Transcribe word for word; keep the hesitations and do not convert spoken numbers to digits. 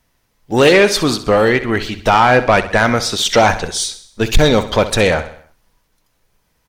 Laius was buried where he died by Damasistratus, the king of Plataea.